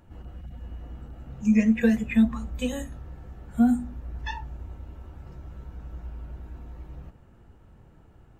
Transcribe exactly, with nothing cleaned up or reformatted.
You gonna try to jump up there? Huh?